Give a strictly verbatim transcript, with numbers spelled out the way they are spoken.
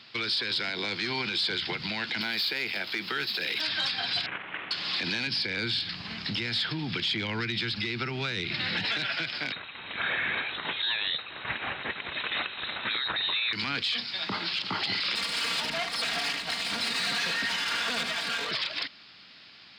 Well, it says, I love you, and it says, what more can I say? Happy birthday. And then it says, guess who? But she already just gave it away. Very much.